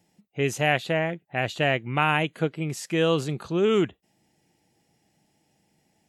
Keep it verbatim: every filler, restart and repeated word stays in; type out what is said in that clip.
His hashtag, hashtag my cooking skills include